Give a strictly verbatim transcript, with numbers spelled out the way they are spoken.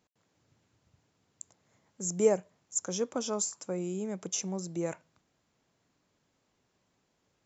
сбер скажи пожалуйста твое имя почему сбер